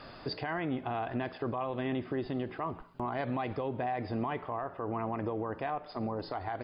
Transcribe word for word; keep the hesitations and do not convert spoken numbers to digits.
Just carrying uh, an extra bottle of antifreeze in your trunk. I have my go bags in my car for when I want to go work out somewhere, so I have it